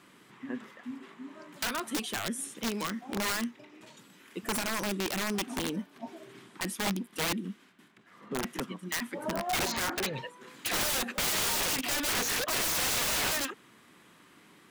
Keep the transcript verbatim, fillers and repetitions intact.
I don't take showers anymore. You know why? Because I don't want to be. I don't want to be clean. I just want to be dirty. It's in Africa. What's happening?